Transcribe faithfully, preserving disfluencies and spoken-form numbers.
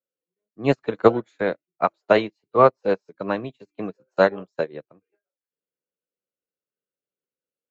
Несколько лучше обстоит ситуация с Экономическим и социальным советом.